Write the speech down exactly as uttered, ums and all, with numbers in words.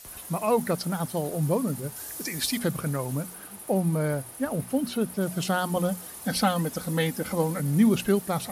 Maar ook dat een aantal omwonenden het initiatief hebben genomen om, uh, ja, om fondsen te verzamelen. En samen met de gemeente gewoon een nieuwe speelplaats